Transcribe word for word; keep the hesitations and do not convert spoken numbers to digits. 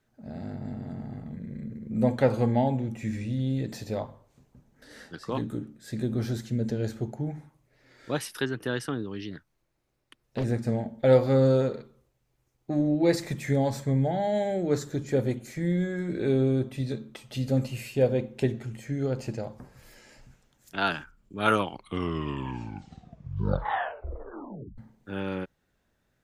euh, d'encadrement, d'où tu vis, et cetera. C'est D'accord. quelque, c'est quelque chose qui m'intéresse beaucoup. Ouais, c'est très intéressant les origines. Exactement. Alors, euh, où est-ce que tu es en ce moment? Où est-ce que tu as vécu? Euh, tu tu t'identifies avec quelle culture, et cetera. Ah, bah alors, euh, euh,